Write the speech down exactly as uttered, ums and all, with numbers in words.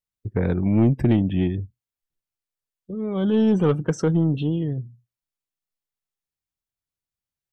Cara, muito lindinha. Ah, olha isso, ela fica sorrindinha.